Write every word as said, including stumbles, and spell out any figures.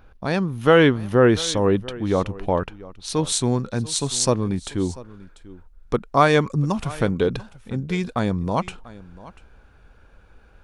I am very, very sorry we are to part, so soon and so suddenly too. But I am not offended. Indeed, I am not.